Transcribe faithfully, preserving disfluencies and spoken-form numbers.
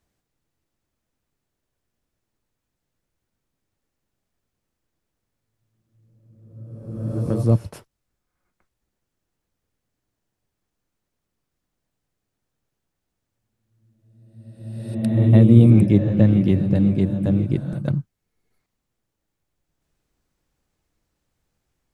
بالظبط. قديم جدا جدا جدا جدا.